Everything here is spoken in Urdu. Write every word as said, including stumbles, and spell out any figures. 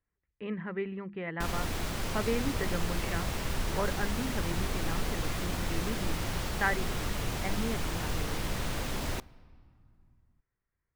ان حویلیوں کے علاوہ حویلی تجمل شاہ اور اندھی حویلی کے نام سے مشہور حویلی بھی تاریخی اہمیت ہے۔